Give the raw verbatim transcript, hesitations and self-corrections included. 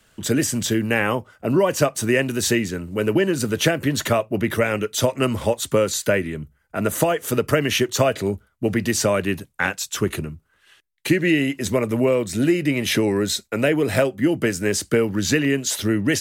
to listen to now and right up to the end of the season, when the winners of the Champions Cup will be crowned at Tottenham Hotspur Stadium and the fight for the Premiership title will be decided at Twickenham. Q B E is one of the world's leading insurers, and they will help your business build resilience through risk